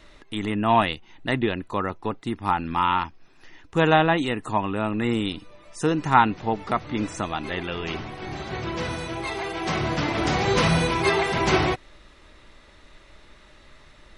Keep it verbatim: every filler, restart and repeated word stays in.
อิลลินอยส์ในเดือนกรกฎาคมที่ผ่านมาเพื่อรายละเอียดของเรื่องนี้เชิญท่านพบกับพิงสวรรค์ได้เลย